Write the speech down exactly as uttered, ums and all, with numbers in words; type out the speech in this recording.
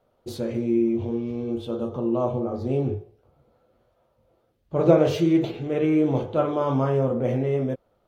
सहीह सदक़ल्लाहुल अज़ीम। पर्दा नशीद मेरी मोहतरमा माएँ और बहनें,